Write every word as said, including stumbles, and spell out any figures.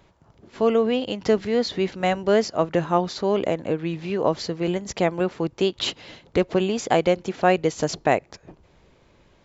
following interviews with members of the household and a review of surveillance camera footage the police identified the suspect